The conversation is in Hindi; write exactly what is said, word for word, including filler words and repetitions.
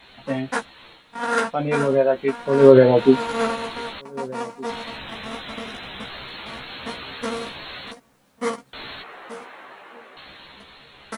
हैं पनीर वगैरह की, छोले वगैरह की, छोले वगैरह की।